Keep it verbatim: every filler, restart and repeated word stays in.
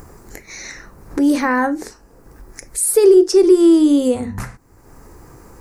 We have Silly Chili.